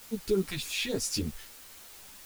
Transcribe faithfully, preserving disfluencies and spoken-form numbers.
И только счастьем